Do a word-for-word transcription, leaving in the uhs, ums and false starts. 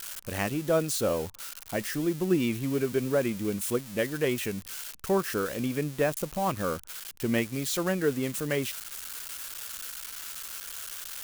but had he done so, I truly believe he would have been ready to inflict degradation, torture, and even death upon her, to make me surrender the information